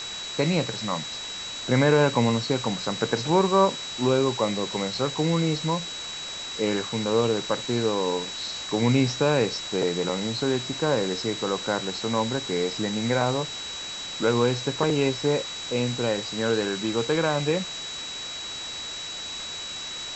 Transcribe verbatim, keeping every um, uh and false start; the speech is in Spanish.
tenía tres nombres. Primero era conocido como San Petersburgo, luego cuando comenzó el comunismo, el fundador del Partido Comunista este, de la Unión Soviética eh, decide colocarle su nombre, que es Leningrado. Luego este fallece, entra el señor del bigote grande,